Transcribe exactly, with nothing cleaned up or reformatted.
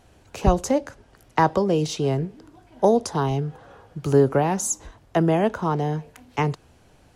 Celtic, Appalachian, Old Time, Bluegrass, Americana, and